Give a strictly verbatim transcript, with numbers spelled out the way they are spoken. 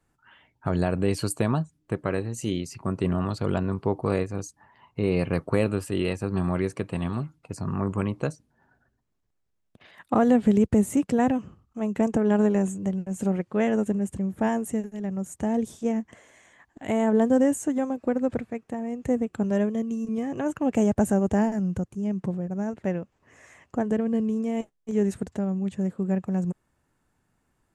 hablar de esos temas. ¿Te parece si, si continuamos hablando un poco de esos eh, recuerdos y de esas memorias que tenemos, que son muy bonitas? Hola Felipe, sí, claro. Me encanta hablar de las, de nuestros recuerdos, de nuestra infancia, de la nostalgia. Eh, hablando de eso, yo me acuerdo perfectamente de cuando era una niña. No es como que haya pasado tanto tiempo, ¿verdad? Pero cuando era una niña yo disfrutaba mucho de jugar con las